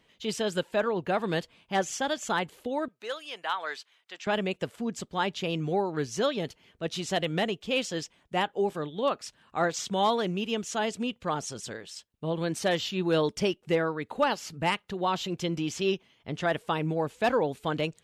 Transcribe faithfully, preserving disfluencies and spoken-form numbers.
She says the federal government has set aside four billion dollars to try to make the food supply chain more resilient, but she said in many cases that overlooks our small and medium-sized meat processors. Baldwin says she will take their requests back to Washington, D C and try to find more federal funding